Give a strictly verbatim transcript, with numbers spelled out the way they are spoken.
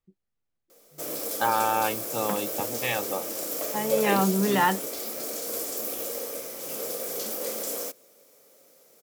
Ah, então, aí tá vendo, ó. Aí, É ó, isso do que. milhado.